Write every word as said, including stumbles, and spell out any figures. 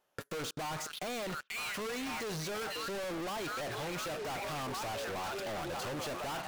first box and free dessert for life at homechef dot com slash locked on. That's homechef dot